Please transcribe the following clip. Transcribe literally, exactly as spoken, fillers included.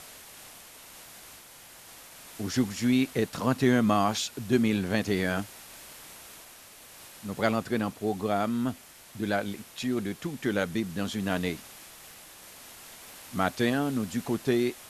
Aujourd'hui est trente et un mars deux mille vingt et un. Nous allons entrer dans le programme de la lecture de toute la Bible dans une année. Matin, nous du côté